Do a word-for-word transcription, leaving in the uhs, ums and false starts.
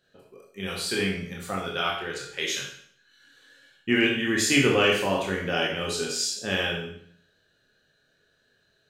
you know, sitting in front of the doctor as a patient. You, you received a life-altering diagnosis, and